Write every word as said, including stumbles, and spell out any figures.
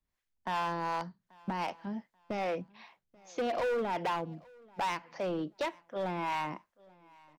À, bạc hả? Rồi, xê u là đồng, bạc thì chắc là